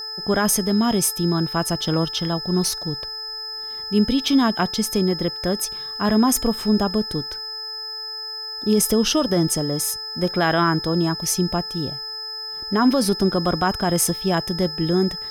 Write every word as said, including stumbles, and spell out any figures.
bucurase de mare stimă în fața celor ce l-au cunoscut. Din pricina acestei nedreptăți a rămas profund abătut. Este ușor de înțeles, declară Antonia cu simpatie. N-am văzut încă bărbat care să fie atât de blând